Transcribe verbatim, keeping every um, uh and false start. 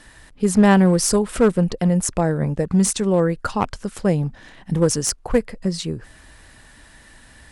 His manner was so fervent and inspiring that Mister Lorry caught the flame and was as quick as youth.